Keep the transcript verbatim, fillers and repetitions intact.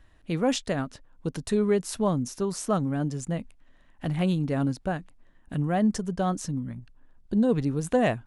He rushed out, with the two red swans still slung round his neck and hanging down his back, and ran to the dancing ring, but nobody was there.